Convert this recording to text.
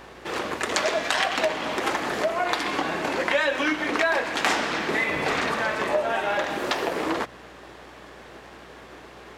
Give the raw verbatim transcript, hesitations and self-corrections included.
Again, loop again.